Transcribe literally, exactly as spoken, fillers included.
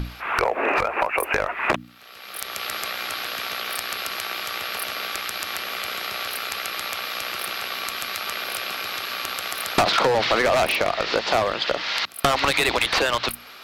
Golf, uh, Marshall Sierra. That's cool. Have you got that shot of the tower and stuff? I'm gonna get it when you turn onto